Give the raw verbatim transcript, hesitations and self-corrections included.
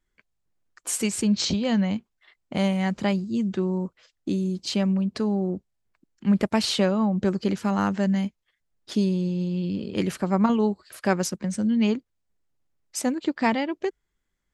se sentia, né, é, atraído e tinha muito, muita paixão pelo que ele falava, né, que ele ficava maluco, que ficava só pensando nele, sendo que o cara era o